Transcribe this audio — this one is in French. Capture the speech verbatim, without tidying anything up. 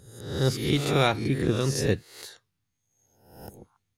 Inscrit sur l'article vingt-sept.